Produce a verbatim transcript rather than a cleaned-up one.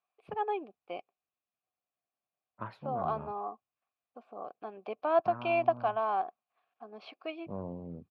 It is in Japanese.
椅子がないんだって。あ、そうそう、なんだ。あの、そうそう、あの、デパート系だかあら、あの、祝日あ、うんうん。